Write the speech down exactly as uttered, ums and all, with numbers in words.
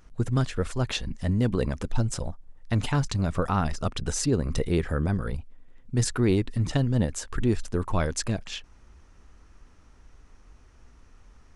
with much reflection and nibbling of the pencil, and casting of her eyes up to the ceiling to aid her memory, Miss Greeb in ten minutes produced the required sketch.